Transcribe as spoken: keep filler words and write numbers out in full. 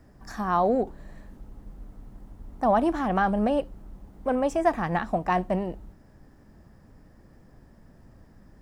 เขาแต่ว่าที่ผ่านมามันไม่มันไม่ใช่สถานะของการเป็น